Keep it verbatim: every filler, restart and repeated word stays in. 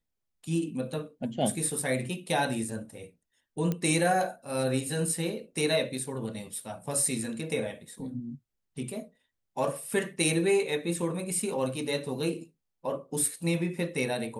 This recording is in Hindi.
कि मतलब अच्छा। उसकी सुसाइड के क्या रीजन थे। उन तेरह रीजन से तेरह एपिसोड बने, उसका फर्स्ट सीजन के तेरह एपिसोड। हम्म। ठीक है। और फिर तेरहवें एपिसोड में किसी और की डेथ हो गई, और उसने भी फिर तेरह